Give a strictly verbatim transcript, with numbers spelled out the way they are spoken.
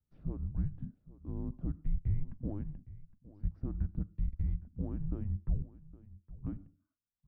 hundred thirty-eight point six hundred thirty-eight point nine two, right?